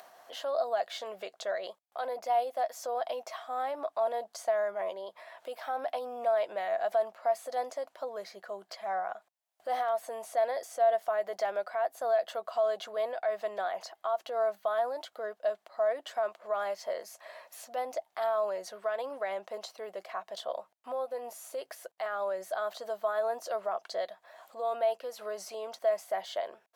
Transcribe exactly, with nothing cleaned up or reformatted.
election victory on a day that saw a time-honoured ceremony become a nightmare of unprecedented political terror. The House and Senate certified the Democrats' Electoral College win overnight after a violent group of pro-Trump rioters spent hours running rampant through the Capitol. More than six hours after the violence erupted, lawmakers resumed their session,